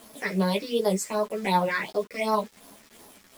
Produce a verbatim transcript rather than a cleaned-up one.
Bạn nói đi, lần sau con đèo lại, ok không?